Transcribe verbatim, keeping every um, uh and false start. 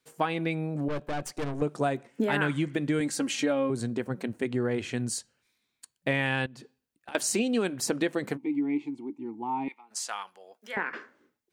finding what that's going to look like. Yeah. I know you've been doing some shows in different configurations, and I've seen you in some different configurations with your live ensemble. Yeah.